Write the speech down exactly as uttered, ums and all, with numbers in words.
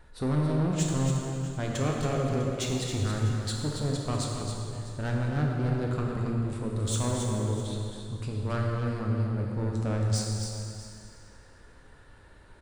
So when we reached home, I dropped out of the chase behind as quickly as possible, that I might not be under company before those sorrowful nobles who came grinding on me like wolf dice.